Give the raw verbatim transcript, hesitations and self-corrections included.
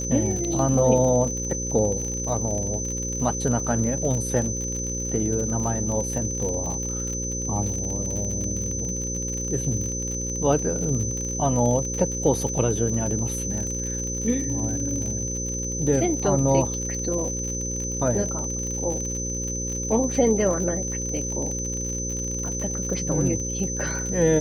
ええ、あはい。のー結構、あのー街中に温泉っていう名前の銭湯は、あのーうん、わうん、あのー結構そこら中にありますね。うーはん。い。で、銭湯ってあの、聞くと、はい。なんか、こう、温泉ではなくて、こう、あったかくしたお湯っうん。ていうか